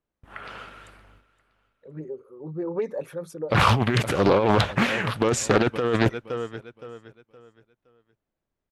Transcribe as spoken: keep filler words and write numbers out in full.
وبي- وبي- وبيتقل في نفس الوقت. وبيتقل اه. بس يعني انت ما بت...